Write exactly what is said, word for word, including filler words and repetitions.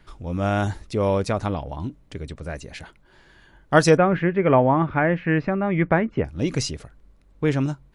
我们就叫他老王，这个就不再解释。而且当时这个老王还是相当于白捡了一个媳妇儿，为什么呢？